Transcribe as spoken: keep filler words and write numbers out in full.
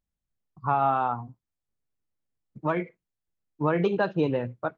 हाँ, word wording का खेल है पर